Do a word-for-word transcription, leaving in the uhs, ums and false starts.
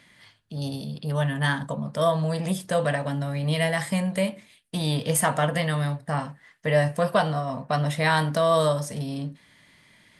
Y, y bueno, nada, como todo muy listo para cuando viniera la gente y esa parte no me gustaba. Pero después cuando, cuando llegaban todos